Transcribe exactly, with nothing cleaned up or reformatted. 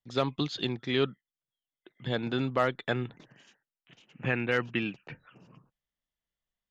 Examples include Vandenberg and Vanderbilt.